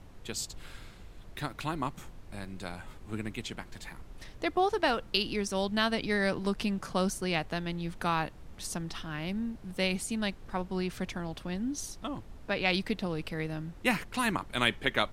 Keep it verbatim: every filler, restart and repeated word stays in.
Just c climb up, and uh, we're going to get you back to town. They're both about eight years old. Now that you're looking closely at them and you've got some time, they seem like probably fraternal twins. Oh. But yeah, you could totally carry them. Yeah, climb up. And I pick up